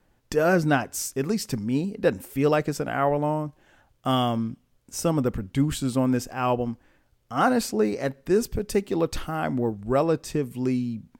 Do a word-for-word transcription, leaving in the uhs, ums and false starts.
does not, at least to me, it doesn't feel like it's an hour long. Um, some of the producers on this album, honestly, at this particular time were relatively